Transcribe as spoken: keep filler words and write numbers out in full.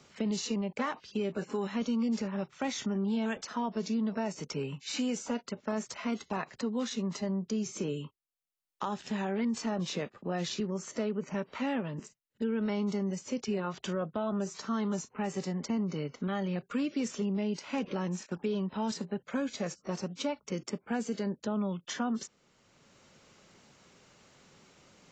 finishing a gap year before heading into her freshman year at Harvard University. She is set to first head back to Washington, D C after her internship, where she will stay with her parents, who remained in the city after Obama's time as president ended. Malia previously made headlines for being part of the protest that objected to President Donald Trump's